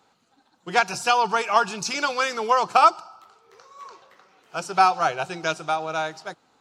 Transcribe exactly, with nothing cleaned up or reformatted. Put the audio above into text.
We got to celebrate Argentina winning the World Cup. That's about right. I think that's about what I expect.